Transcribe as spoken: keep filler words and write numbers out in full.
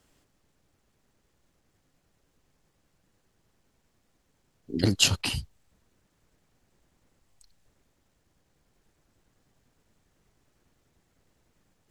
El choque.